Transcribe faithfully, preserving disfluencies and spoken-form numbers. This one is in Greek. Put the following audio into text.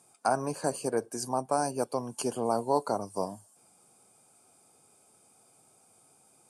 αν είχα χαιρετίσματα για τον κυρ-Λαγόκαρδο.